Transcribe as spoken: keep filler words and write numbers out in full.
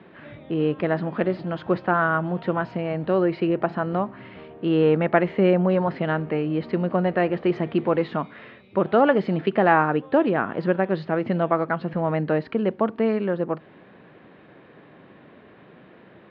eh, que a las mujeres nos cuesta mucho más en todo y sigue pasando, y eh, me parece muy emocionante y estoy muy contenta de que estéis aquí por eso, por todo lo que significa la victoria. Es verdad que os estaba diciendo Paco Camps hace un momento, es que el deporte, los deportistas